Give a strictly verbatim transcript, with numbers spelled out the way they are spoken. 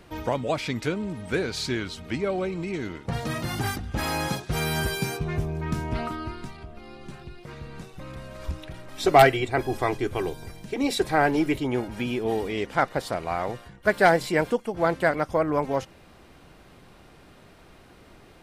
From Washington, this is V O A News.สบายดีท่านผู้ฟังที่เคารพที่นี่สถานีวิทยุ วี โอ เอ ภาคภาษาลาวกระจายเสียงทุกๆวันจากนครหลวงวอ